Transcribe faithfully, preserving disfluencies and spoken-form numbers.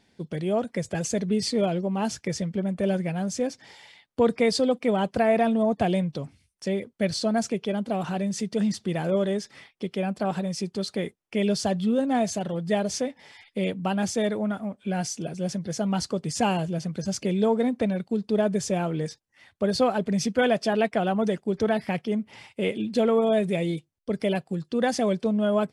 superior, que está al servicio de algo más que simplemente las ganancias, porque eso es lo que va a atraer al nuevo talento, ¿sí? Personas que quieran trabajar en sitios inspiradores, que quieran trabajar en sitios que, que los ayuden a desarrollarse, eh, van a ser una, las, las, las empresas más cotizadas, las empresas que logren tener culturas deseables. Por eso al principio de la charla que hablamos de cultural hacking, eh, yo lo veo desde ahí, porque la cultura se ha vuelto un nuevo